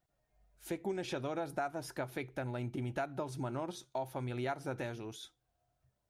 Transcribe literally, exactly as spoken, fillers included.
Fer coneixedores dades que afecten la intimitat dels menors o familiars atesos.